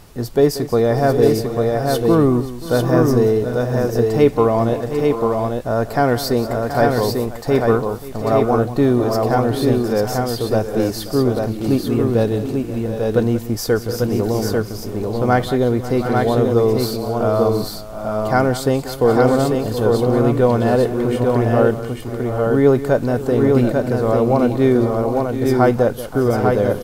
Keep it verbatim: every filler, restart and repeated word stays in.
is basically I have a, a screw that has a that has a taper on it, a taper on it, a countersink uh, type of taper. And what I want to do is countersink this so that the screw is completely embedded beneath the surface of the aluminum. So I'm actually going to be taking one of those um, countersinks for aluminum and just really going at it, really going hard, pushing pretty hard, really cutting that thing deep. Because what I want to do is hide that screw under there.